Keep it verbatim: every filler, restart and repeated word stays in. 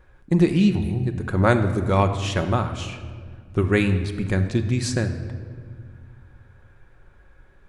In the evening, at the command of the god Shamash, the rains began to descend.